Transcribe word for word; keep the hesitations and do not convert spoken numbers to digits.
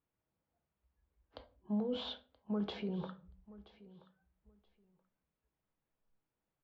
муз мультфильм